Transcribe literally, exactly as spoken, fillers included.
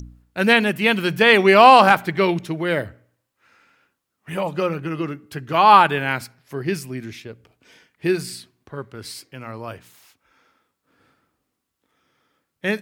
And then at the end of the day, we all have to go to where? We all go to go to, to God and ask for His leadership, His purpose in our life. And